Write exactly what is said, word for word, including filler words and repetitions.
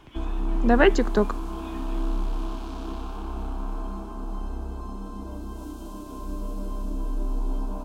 Давай тик-ток.